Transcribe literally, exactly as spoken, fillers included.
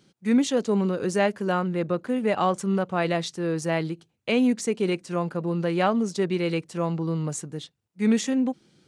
Gümüş atomunu özel kılan ve bakır ve altınla paylaştığı özellik, en yüksek elektron kabuğunda yalnızca bir elektron bulunmasıdır. Gümüşün bu